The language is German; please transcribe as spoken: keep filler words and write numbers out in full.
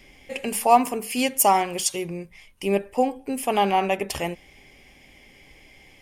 wird in Form von vier Zahlen geschrieben, die mit Punkten voneinander getrennt sind.